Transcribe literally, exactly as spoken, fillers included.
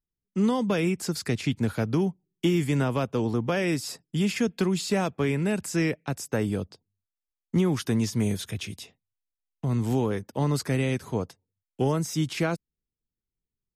но боится вскочить на ходу и, виновато улыбаясь, еще труся по инерции, отстает. Неужто не смею вскочить? Он воет, он ускоряет ход. Он сейчас...